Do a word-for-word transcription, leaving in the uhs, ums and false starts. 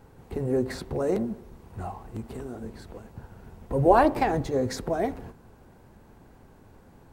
Can you explain? No, you cannot explain. But why can't you explain?